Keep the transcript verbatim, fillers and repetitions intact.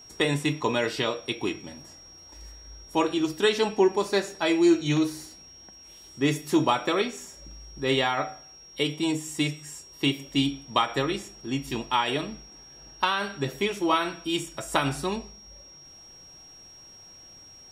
expensive commercial equipment. For illustration purposes, I will use these two batteries. They are eighteen six fifty batteries, lithium ion, and the first one is a Samsung